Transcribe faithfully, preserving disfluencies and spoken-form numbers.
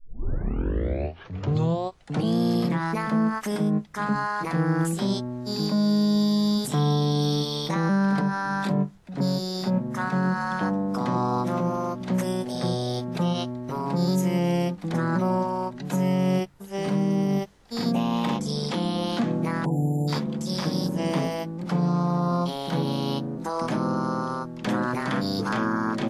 みらなくかなしいちがいかこのくびでもいつかもつづいできれないきずこへ届かないわ